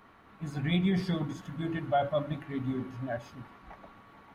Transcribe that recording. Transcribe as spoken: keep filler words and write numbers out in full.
is a radio show distributed by Public Radio International.